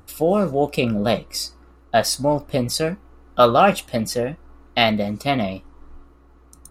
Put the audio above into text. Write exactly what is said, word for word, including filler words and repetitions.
four walking legs, a small pincer, a large pincer, and antennae.